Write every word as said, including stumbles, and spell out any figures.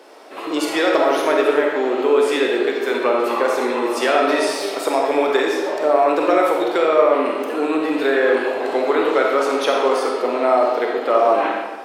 Inspirat, am ajuns mai devreme cu două zile decât îmi planificasem inițial. Am zis să mă acomodez. Întâmplarea a făcut că unul dintre concurentul care trebuia să înceapă săptămâna trecută